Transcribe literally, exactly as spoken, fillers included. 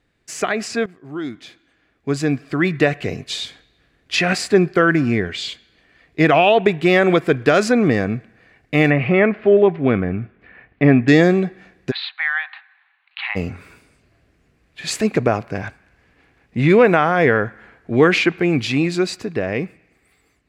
decisive root was in three decades, just in thirty years. It all began with a dozen men and a handful of women, and then the Spirit came. Just think about that. You and I are worshiping Jesus today,